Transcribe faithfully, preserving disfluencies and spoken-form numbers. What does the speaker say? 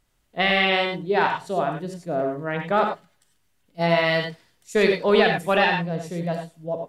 And yeah, so I'm just gonna rank up and show you. Oh yeah, before that I'm gonna show you guys what